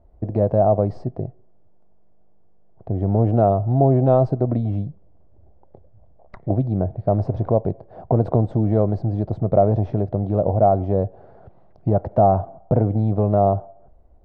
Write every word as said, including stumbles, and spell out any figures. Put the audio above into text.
G T A Vice City. Takže možná, možná se to blíží. Uvidíme, necháme se překvapit. Konec konců, že jo, myslím si, že to jsme právě řešili v tom díle o hrách, že jak ta první vlna